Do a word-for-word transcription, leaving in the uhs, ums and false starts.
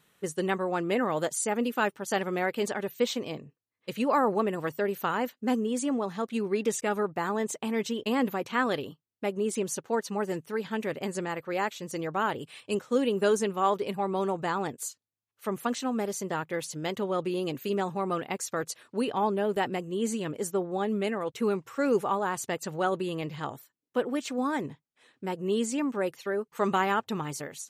is the number one mineral that seventy-five percent of Americans are deficient in. If you are a woman over thirty-five, magnesium will help you rediscover balance, energy, and vitality. Magnesium supports more than three hundred enzymatic reactions in your body, including those involved in hormonal balance. From functional medicine doctors to mental well-being and female hormone experts, we all know that magnesium is the one mineral to improve all aspects of well-being and health. But which one? Magnesium Breakthrough from Bioptimizers.